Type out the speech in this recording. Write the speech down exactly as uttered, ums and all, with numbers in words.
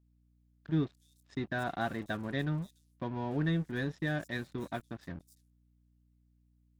Cruz cita a Rita Moreno como una influencia en su actuación.